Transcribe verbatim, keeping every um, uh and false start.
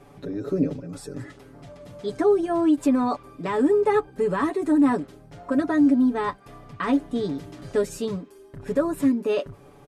というふうに思いますよね。伊藤洋一のラウンドアップワールドナウ。この番組は アイティー、都心、不動産で